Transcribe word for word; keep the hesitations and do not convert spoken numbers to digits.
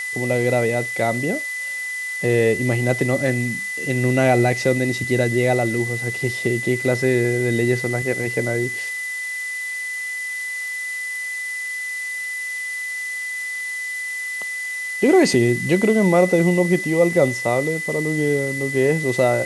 como la gravedad cambia. Eh, imagínate, ¿no? En, en una galaxia donde ni siquiera llega la luz, o sea, ¿qué, qué, qué clase de, de leyes son las que rigen ahí? Yo creo que sí, yo creo que Marte es un objetivo alcanzable para lo que, lo que es, o sea,